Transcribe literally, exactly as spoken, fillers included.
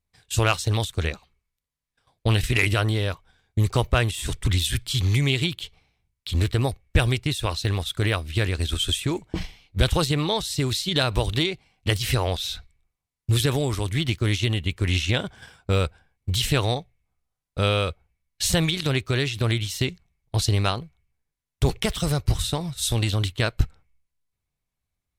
sur le harcèlement scolaire. On a fait l'année dernière une campagne sur tous les outils numériques qui notamment permettaient ce harcèlement scolaire via les réseaux sociaux. Ben, troisièmement, c'est aussi là aborder la différence. Nous avons aujourd'hui des collégiennes et des collégiens euh, différents, euh, cinq mille dans les collèges et dans les lycées en Seine-et-Marne, dont quatre-vingts pour cent sont des handicaps